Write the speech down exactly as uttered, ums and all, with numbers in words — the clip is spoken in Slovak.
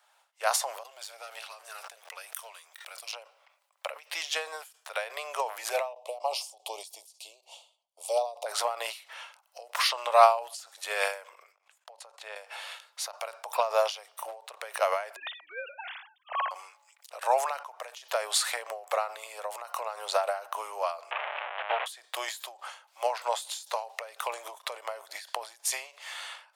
Ja som veľmi zvedavý hlavne na ten play calling, pretože prvý týždeň tréningov vyzeral priam až futuristicky, veľa tzv. Option routes, kde v podstate sa predpokladá, že quarterback a wide um, rovnako prečítajú schému obrany, rovnako na ňu zareagujú a si tú istú možnosť z toho play callingu, ktorý majú k dispozícii.